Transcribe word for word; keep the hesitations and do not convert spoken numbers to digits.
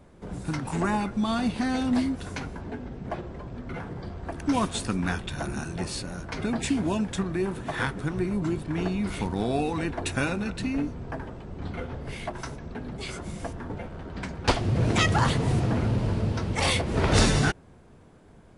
and grab my hand. What's the matter, Alyssa? Don't you want to live happily with me for all eternity? Never!